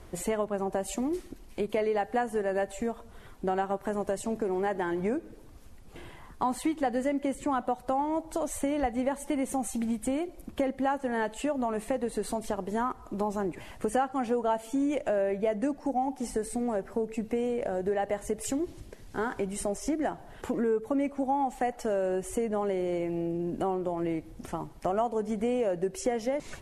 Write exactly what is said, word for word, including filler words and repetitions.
ces représentations et quelle est la place de la nature dans la représentation que l'on a d'un lieu. Ensuite, la deuxième question importante, c'est la diversité des sensibilités. Quelle place de la nature dans le fait de se sentir bien dans un lieu? Il faut savoir qu'en géographie, euh, il y a deux courants qui se sont euh, préoccupés euh, de la perception hein, et du sensible. Le premier courant, en fait, euh, c'est dans les, dans, dans les, enfin, dans l'ordre d'idées de Piaget.